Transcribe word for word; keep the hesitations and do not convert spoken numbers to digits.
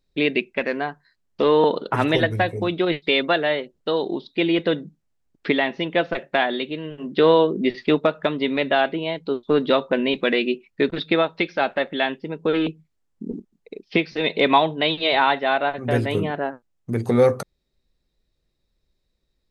लिए दिक्कत है ना। तो हमें बिल्कुल लगता है बिल्कुल। कोई जो स्टेबल है तो उसके लिए तो फ्रीलांसिंग कर सकता है, लेकिन जो जिसके ऊपर कम जिम्मेदारी है तो उसको जॉब करनी ही पड़ेगी, क्योंकि उसके बाद फिक्स आता है। फ्रीलांसिंग में कोई फिक्स अमाउंट नहीं है, आज आ रहा है कल नहीं बिल्कुल आ रहा। बिल्कुल। और